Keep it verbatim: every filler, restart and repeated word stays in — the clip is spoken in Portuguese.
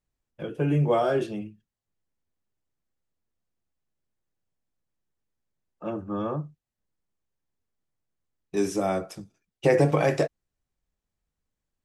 É outra linguagem. Aham, exato. Que até,